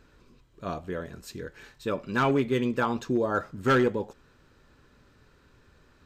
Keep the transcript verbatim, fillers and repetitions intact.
uh, variance here. So now we're getting down to our variable.